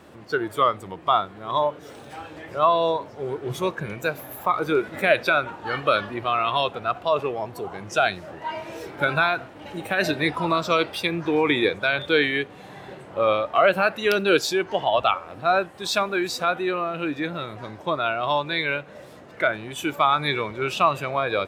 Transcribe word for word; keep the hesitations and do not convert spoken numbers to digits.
这里转怎么办？然后，然后我我说可能在发，就一开始站原本的地方，然后等他抛的时候往左边站一步。可能他一开始那个空当稍微偏多了一点，但是对于，呃，而且他第一轮对手其实不好打，他就相对于其他第一轮来说已经很很困难。然后那个人敢于去发那种就是上旋外角